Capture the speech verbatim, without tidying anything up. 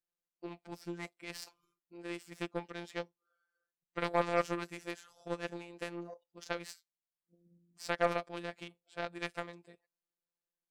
un puzzle que es de difícil comprensión, pero cuando lo resuelves dices, joder, Nintendo, pues habéis sacado la polla aquí, o sea, directamente.